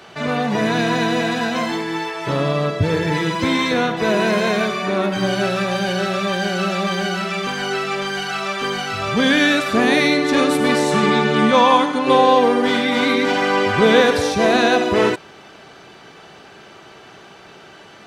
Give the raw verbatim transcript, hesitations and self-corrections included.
the baby of Bethlehem. With angels we sing your glory, with shepherds